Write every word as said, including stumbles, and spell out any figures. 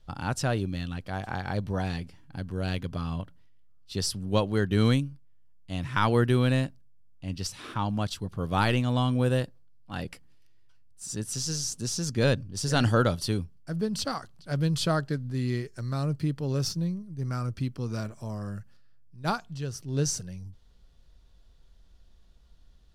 I'll tell you, man, like I, I, I brag. I brag about just what we're doing and how we're doing it and just how much we're providing along with it. Like, it's, it's this is this is good. This is yeah. unheard of, too. I've been shocked. I've been shocked at the amount of people listening, the amount of people that are not just listening,